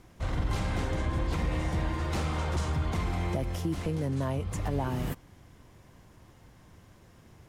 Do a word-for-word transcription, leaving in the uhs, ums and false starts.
They're keeping the night alive.